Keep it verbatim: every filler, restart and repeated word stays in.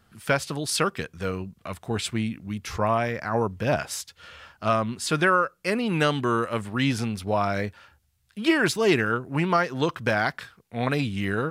festival circuit, though, of course, we, we try our best. Um, so there are any number of reasons why years later we might look back on a year